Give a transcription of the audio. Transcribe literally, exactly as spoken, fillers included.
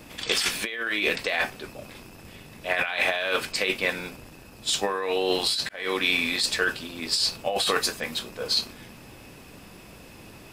It's very adaptable. And I have taken squirrels, coyotes, turkeys, all sorts of things with this.